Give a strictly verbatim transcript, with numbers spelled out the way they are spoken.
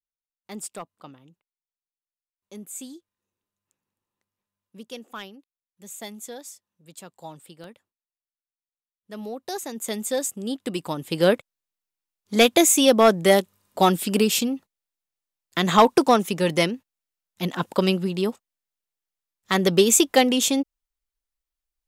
and stop command. In C, we can find the sensors which are configured. The motors and sensors need to be configured. Let us see about their configuration and how to configure them in upcoming video. And the basic condition